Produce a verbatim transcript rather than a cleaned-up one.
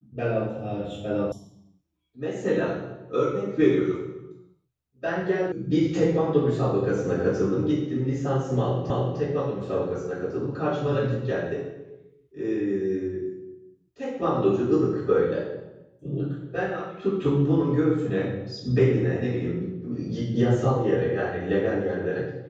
Bel altı hariç, bel altı. Mesela örnek veriyorum. Ben geldim bir tekvando müsabakasına katıldım. Gittim lisansımı aldım. Aldım tekvando müsabakasına katıldım. Hı Karşıma hı. rakip geldi. Ee, tekvandocu ılık böyle. Ilık. Ben abi tuttum bunun göğsüne, beline ne bileyim y- yasal yere yani legal yerlere.